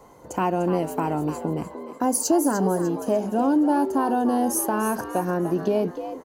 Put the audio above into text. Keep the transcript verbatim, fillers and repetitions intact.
ترانه فرا میخونه. از چه زمانی تهران و ترانه سخت به همدیگه